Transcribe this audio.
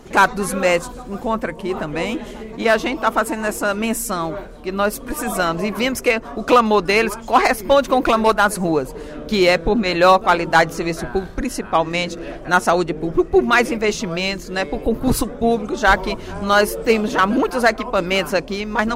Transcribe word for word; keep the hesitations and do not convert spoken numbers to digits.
O Sindicato dos Médicos encontra aqui também e a gente está fazendo essa menção que nós precisamos e vimos que o clamor deles corresponde com o clamor das ruas, que é por melhor qualidade de serviço público, principalmente na saúde pública, por mais investimentos, né, por concurso público, já que nós temos já muitos equipamentos aqui, mas não